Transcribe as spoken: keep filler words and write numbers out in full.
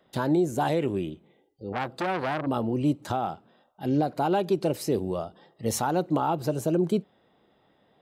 निशानी ज़ाहिर हुई। वाक़या गैर मामूली था, अल्लाह ताला की तरफ से हुआ, रिसालत में आप सल्लल्लाहु अलैहि वसल्लम की